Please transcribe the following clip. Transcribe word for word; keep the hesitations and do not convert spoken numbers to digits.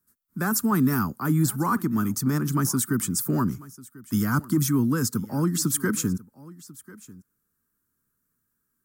That's why now I use Rocket Money to manage my subscriptions for me. The app gives you a list of all your subscriptions